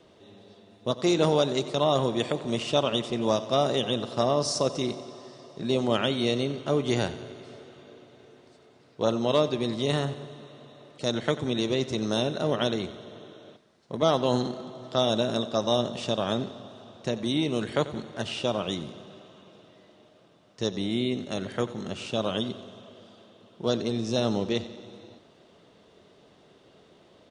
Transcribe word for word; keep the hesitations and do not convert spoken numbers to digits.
وقيل هو الإكراه بحكم الشرع في الوقائع الخاصة لمعين أو جهة، والمراد بالجهة كالحكم لبيت المال أو عليه. وبعضهم قال القضاء شرعا تبيين الحكم الشرعي، تبيين الحكم الشرعي والإلزام به.